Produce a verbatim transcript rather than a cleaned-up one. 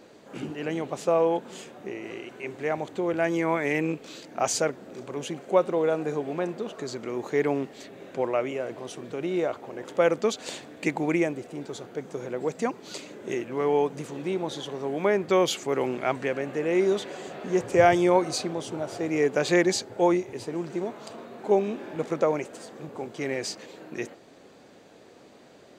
El año pasado eh, empleamos todo el año en hacer, producir cuatro grandes documentos que se produjeron por la vía de consultorías con expertos que cubrían distintos aspectos de la cuestión. Eh, luego difundimos esos documentos, fueron ampliamente leídos y este año hicimos una serie de talleres, hoy es el último, con los protagonistas, con quienes... Eh,